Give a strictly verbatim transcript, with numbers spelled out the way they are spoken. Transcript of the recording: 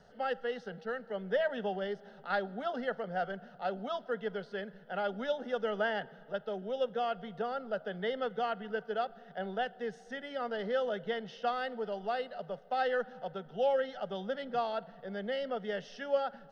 my face and turn from their evil ways, I will hear from heaven, I will forgive their sin, and I will heal their land. Let the will of God be done, let the name of God be lifted up, and let this city on the hill again shine with the light of the fire of the glory of the living God, in the name of Yeshua,